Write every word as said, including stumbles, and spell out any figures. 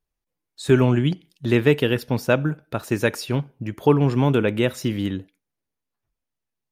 Selon lui, l'évêque est responsable, par ses actions, du prolongement de la guerre civile.